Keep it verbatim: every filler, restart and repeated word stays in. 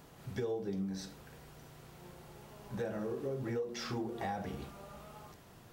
buildings that are a real true abbey.